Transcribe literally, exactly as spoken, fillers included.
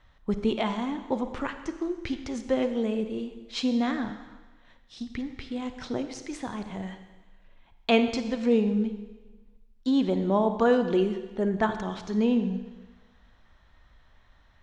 With the air of a practical Petersburg lady, she now, keeping Pierre close beside her, entered the room even more boldly than that afternoon.